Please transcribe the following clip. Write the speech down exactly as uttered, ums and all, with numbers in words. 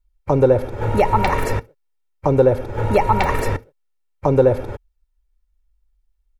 On the left. Yeah, on the left. On the left. Yeah, on the left. On the left.